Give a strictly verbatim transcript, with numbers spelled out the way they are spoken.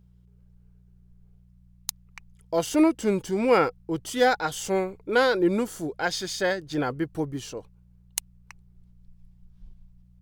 Ɔsono tuntum a otua aso na ne nufu ahyehyɛ gyina bepɔ bi so.